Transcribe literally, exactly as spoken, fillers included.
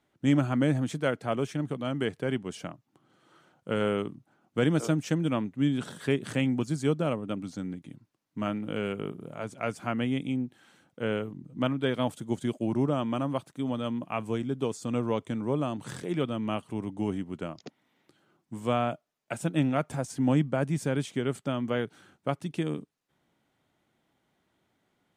میگم همه همیشه در تلاش اینم که آدم بهتری باشم، ولی مثلا چه میدونم خنگ بازی زیاد در آوردم تو زندگیم. من از از همه این منم دقیقاً گفتی گفتی غرورم. منم وقتی که اومدم اوایل داستان راک ان رولم خیلی آدم مغرور و گوهی بودم و اصلا انقدر تصمیمای بدی سرش گرفتم و وقتی که